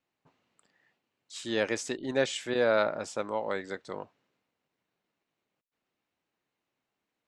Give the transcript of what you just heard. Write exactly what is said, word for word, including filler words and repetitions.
qui est resté inachevé à, à sa mort, ouais, exactement.